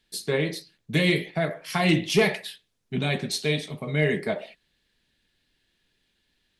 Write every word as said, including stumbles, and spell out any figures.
States. They have hijacked United States of America.